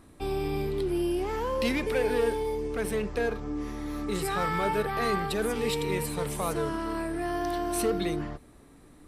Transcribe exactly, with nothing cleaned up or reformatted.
T V pre- presenter is her mother and journalist is her father. Sibling.